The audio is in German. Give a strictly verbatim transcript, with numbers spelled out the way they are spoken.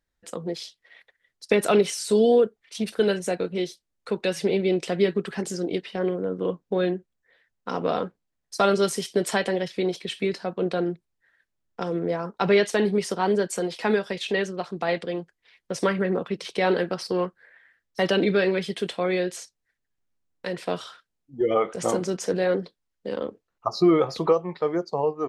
Jetzt auch nicht, ich bin jetzt auch nicht so tief drin, dass ich sage, okay, ich gucke, dass ich mir irgendwie ein Klavier, gut, du kannst dir so ein E-Piano oder so holen. Aber es war dann so, dass ich eine Zeit lang recht wenig gespielt habe und dann, ähm, ja. Aber jetzt, wenn ich mich so ransetze, dann ich kann mir auch recht schnell so Sachen beibringen. Das mache ich manchmal auch richtig gern, einfach so, halt dann über irgendwelche Tutorials einfach Ja, das dann klar. so zu lernen. Ja. Hast du, hast du gerade ein Klavier zu Hause?